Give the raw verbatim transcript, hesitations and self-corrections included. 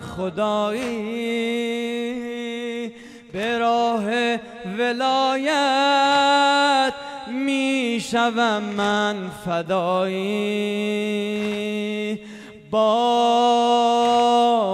خدایی به راه ولایت می شوم من فدایی با